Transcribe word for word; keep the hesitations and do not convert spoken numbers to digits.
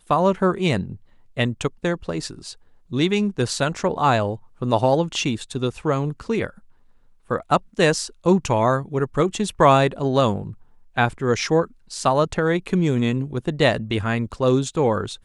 followed her in and took their places, leaving the central aisle from the Hall of Chiefs to the throne clear. For up this Otar would approach his bride alone, after a short solitary communion with the dead behind closed doors,